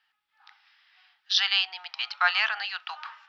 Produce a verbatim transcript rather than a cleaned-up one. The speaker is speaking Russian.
Желейный медведь Валера на ютуб.